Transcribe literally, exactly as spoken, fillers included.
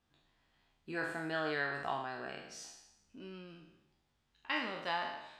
You are familiar with all my ways. Mm. I love that.